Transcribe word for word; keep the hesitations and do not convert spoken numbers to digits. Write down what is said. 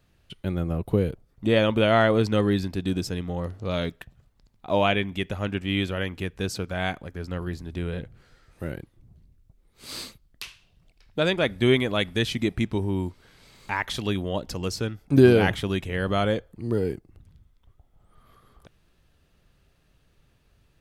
and then they'll quit. Yeah, they'll be like, all right, well, there's no reason to do this anymore. Like, oh, I didn't get the one hundred views, or I didn't get this or that. Like, there's no reason to do it. Right. I think, like, doing it like this, you get people who actually want to listen, yeah. who actually care about it. Right.